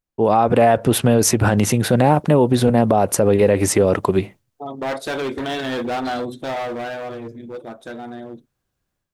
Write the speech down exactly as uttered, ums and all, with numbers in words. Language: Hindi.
वो आप रैप उसमें सिर्फ हनी सिंह सुना है आपने, वो भी सुना है बादशाह वगैरह किसी और को भी? हाँ, बादशाह का इतना ही गाना है उसका, गाया वाला इसमें बहुत अच्छा गाना है।